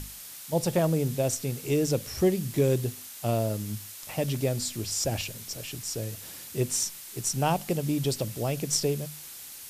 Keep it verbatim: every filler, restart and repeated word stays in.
multifamily investing is a pretty good um, hedge against recessions, I should say. It's, it's not going to be just a blanket statement.